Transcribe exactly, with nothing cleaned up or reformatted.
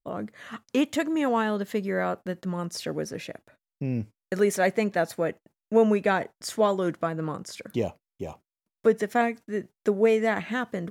dialogue. It took me a while to figure out that the monster was a ship. Mm. At least I think that's what, when we got swallowed by the monster. Yeah, yeah. But the fact that the way that happened